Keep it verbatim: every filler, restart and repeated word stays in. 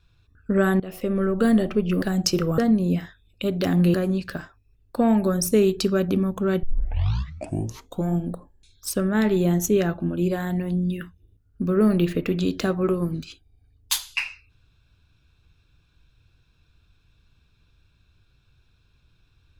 Rwanda ffe mu Luganda tujunga nti Tanzania edda ng'eganyika. Congo nsi eyitibwa Democratic of Congo. Somalia nsi ya ku muliraano nnyo. Burundi ffe tugiyita Burundi.